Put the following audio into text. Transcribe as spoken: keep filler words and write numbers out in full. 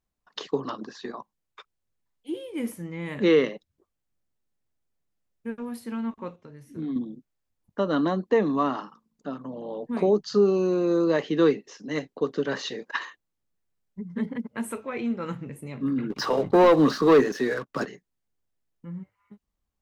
気候なんですよ。いいですね。ええ。それは知らなかったです。うん。ただ難点は、あの、はい。交通がひどいですね。交通ラッシュ。あそこはインドなんですね、やっぱうん、り。そこはもうすごいですよ、やっぱり。うん